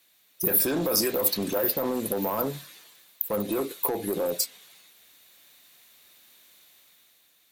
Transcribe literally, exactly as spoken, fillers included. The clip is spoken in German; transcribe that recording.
Der Film basiert auf dem gleichnamigen Roman von Dirk Courpeyrac.